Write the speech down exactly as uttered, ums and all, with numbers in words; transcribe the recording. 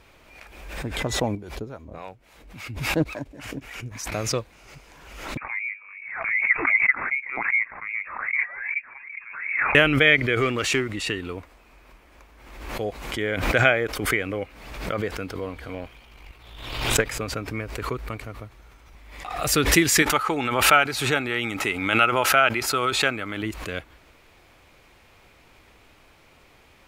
Kalsongbyte sen då? Ja. Nästan så. Den vägde hundratjugo kilo. Och eh, det här är trofén då. Jag vet inte vad de kan vara. sexton centimeter, sjutton kanske. Alltså till situationen var färdig så kände jag ingenting. Men när det var färdigt så kände jag mig lite...